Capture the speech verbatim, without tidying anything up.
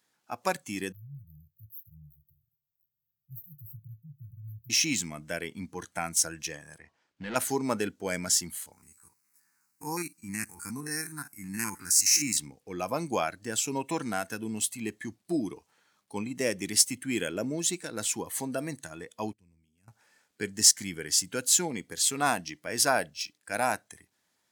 a partire a dare importanza al genere, nella forma del poema sinfonico. Poi, in epoca moderna, il neoclassicismo o l'avanguardia sono tornate ad uno stile più puro, con l'idea di restituire alla musica la sua fondamentale autonomia per descrivere situazioni, personaggi, paesaggi, caratteri.